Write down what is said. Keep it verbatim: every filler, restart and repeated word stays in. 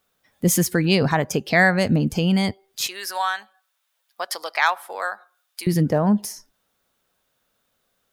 This is for you. How to take care of it, maintain it, choose one, what to look out for, do's and don'ts.